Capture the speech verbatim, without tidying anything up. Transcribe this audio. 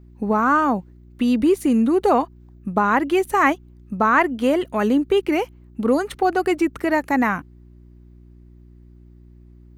ᱳᱣᱟᱣ! ᱯᱤ ᱵᱷᱤ ᱥᱤᱱᱫᱷᱩ ᱫᱚ ᱵᱟᱨ ᱜᱮᱥᱟᱭ ᱵᱟᱨ ᱜᱮᱞ ᱚᱞᱤᱢᱯᱤᱠ ᱨᱮ ᱵᱨᱳᱧᱡ ᱯᱚᱫᱚᱠ ᱮ ᱡᱤᱛᱠᱟᱹᱨ ᱟᱠᱟᱱᱟ ᱾